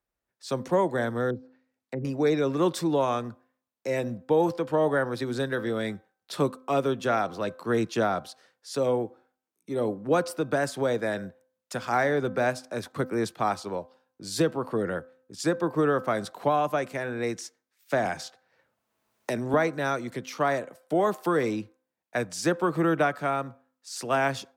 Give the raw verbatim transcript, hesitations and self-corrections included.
some programmers, and he waited a little too long, and both the programmers he was interviewing took other jobs, like great jobs. So, you know, what's the best way then to hire the best as quickly as possible? ZipRecruiter. ZipRecruiter finds qualified candidates fast. And right now, you could try it for free at ZipRecruiter.com slash